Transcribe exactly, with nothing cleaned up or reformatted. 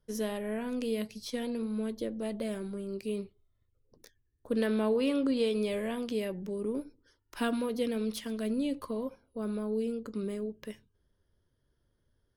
za rangi ya kijani mmoja baada ya mwingine. Kuna mawingu yenye rangi ya buluu pamoja na mchanganyiko wa mawingu meupe.